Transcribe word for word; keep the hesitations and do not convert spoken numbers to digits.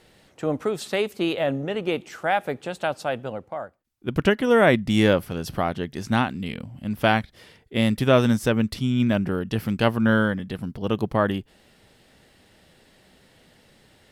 to improve safety and mitigate traffic just outside Miller Park. The particular idea for this project is not new. In fact, in two thousand seventeen, under a different governor and a different political party,